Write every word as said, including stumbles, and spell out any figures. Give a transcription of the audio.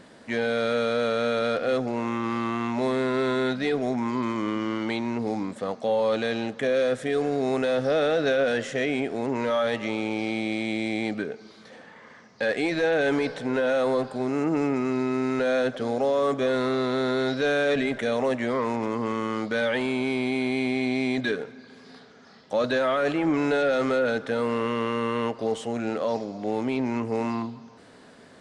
جاءهم منذر منهم فقال الكافرون هذا شيء عجيب أإذا متنا وكنا ترابا ذلك رجع بعيد قد علمنا ما تنقص الأرض منهم